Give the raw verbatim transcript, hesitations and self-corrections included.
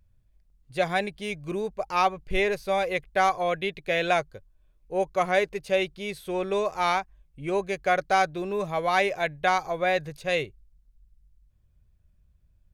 जहनकि group आब फेरसँ एकटा ऑडिट कयलक, ओ कहैत छै कि सोलो आ योग्यकर्ता दुनू हवाइ अड्डा अवैध छै।